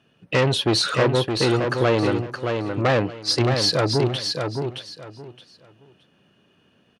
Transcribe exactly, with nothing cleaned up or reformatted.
Ends with Homo claiming, "Man, things are good."